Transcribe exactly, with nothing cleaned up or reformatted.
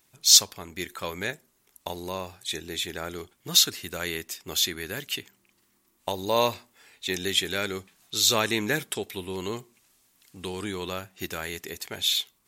sapan bir kavme Allah Celle Celaluhu nasıl hidayet nasip eder ki? Allah Celle Celaluhu zalimler topluluğunu doğru yola hidayet etmez.